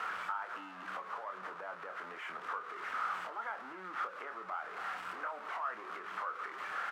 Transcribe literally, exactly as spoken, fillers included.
that is, according to that definition of perfect. Well, I got news for everybody. No party is perfect.